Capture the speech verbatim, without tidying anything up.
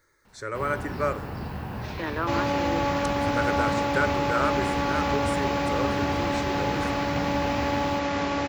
שלום על התלבר. שלום, מה שלום. תחת השיטה תודעה בזינה קורסים, הצעות למישהו לאורך.